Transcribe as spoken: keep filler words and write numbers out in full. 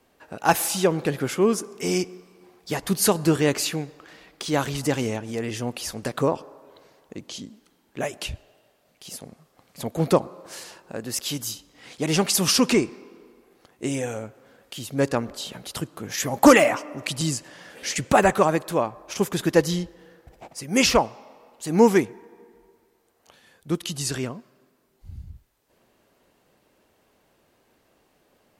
affirme quelque chose et il y a toutes sortes de réactions qui arrivent derrière. Il y a les gens qui sont d'accord et qui like, qui sont, qui sont contents de ce qui est dit. Il y a les gens qui sont choqués et euh, qui se mettent un petit, un petit truc que je suis en colère ou qui disent je suis pas d'accord avec toi, je trouve que ce que tu as dit c'est méchant, c'est mauvais. D'autres qui disent rien.